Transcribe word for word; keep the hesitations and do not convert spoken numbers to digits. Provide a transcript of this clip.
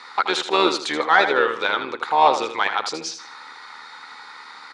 I disclosed to either of them the cause of my absence.